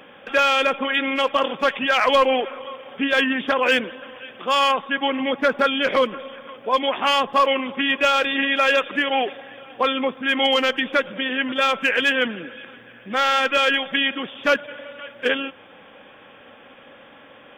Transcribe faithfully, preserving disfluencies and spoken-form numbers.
عدالة إن طرفك يعور في أي شرع، غاصب متسلح ومحاصر في داره لا يقدر، والمسلمون بشجبهم لا فعلهم ماذا يفيد الشجب